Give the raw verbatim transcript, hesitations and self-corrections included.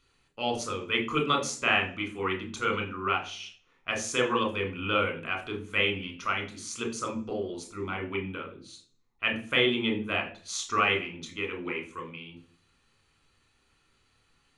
Also, they could not stand before a determined rush, as several of them learned after vainly trying to slip some balls through my windows, and failing in that, striving to get away from me.